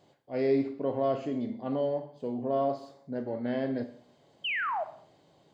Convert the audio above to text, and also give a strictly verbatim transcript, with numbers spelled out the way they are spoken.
a jejich prohlášením ano, souhlas nebo ne, ne